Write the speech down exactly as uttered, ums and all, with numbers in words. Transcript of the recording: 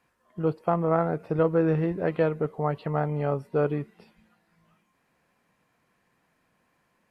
لطفاً به من اطلاع بدهید اگر به کمک من نیاز دارید.